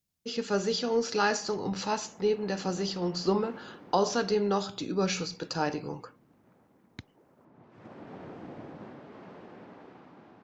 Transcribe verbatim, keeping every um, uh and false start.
Die Versicherungsleistung umfasst neben der Versicherungssumme außerdem noch die Überschussbeteiligung.